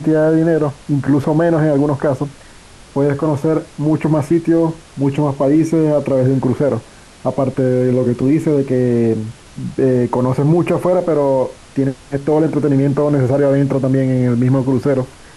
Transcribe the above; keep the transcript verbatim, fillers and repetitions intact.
cantidad de dinero, incluso menos en algunos casos, puedes conocer muchos más sitios, muchos más países a través de un crucero. Aparte de lo que tú dices, de que eh, conoces mucho afuera, pero tienes todo el entretenimiento necesario adentro también en el mismo crucero.